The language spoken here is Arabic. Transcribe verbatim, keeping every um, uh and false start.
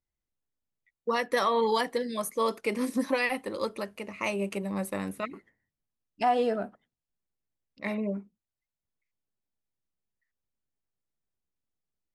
وقت اه وقت المواصلات كده رايح تلقط لك كده حاجة كده مثلا، صح؟ ايوه. ايوه.